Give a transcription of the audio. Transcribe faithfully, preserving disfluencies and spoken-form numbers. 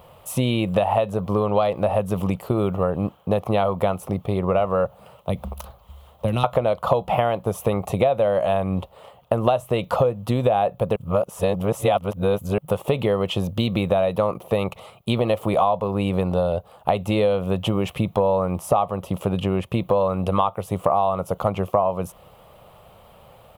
see the heads of Blue and White and the heads of Likud, or Netanyahu, Gantz, Lipid, whatever, like, they're not going to co-parent this thing together, and unless they could do that, but the the figure, which is Bibi, that I don't think, even if we all believe in the idea of the Jewish people and sovereignty for the Jewish people and democracy for all, and it's a country for all of its